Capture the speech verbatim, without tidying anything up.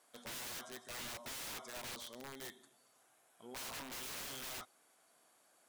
طاعتك وطاعة رسولك. اللهم اجعلنا